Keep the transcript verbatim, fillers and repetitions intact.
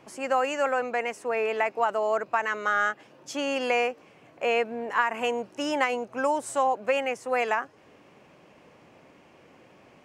Ha sido ídolo en Venezuela, Ecuador, Panamá, Chile, eh, Argentina, incluso Venezuela.